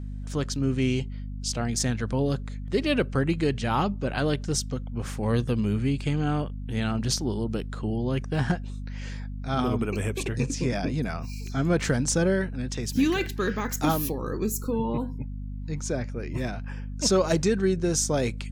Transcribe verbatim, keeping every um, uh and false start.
Netflix movie starring Sandra Bullock. They did a pretty good job, but I liked this book before the movie came out. You know, I'm just a little bit cool like that. Um, a little bit of a hipster. It's, yeah, you know, I'm a trendsetter and it tastes You liked Bird Box before um, it was cool. Exactly, yeah. So I did read this like